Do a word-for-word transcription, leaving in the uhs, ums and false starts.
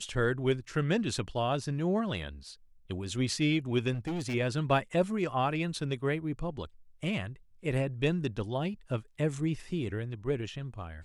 heard with tremendous applause in New Orleans. It was received with enthusiasm by every audience in the Great Republic, and it had been the delight of every theater in the British Empire.